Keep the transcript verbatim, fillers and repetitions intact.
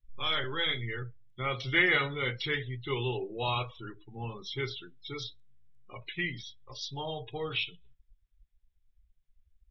Hi, Ren here. Now today I'm going to take you to a little walkthrough Pomona's history. Just a piece, a small portion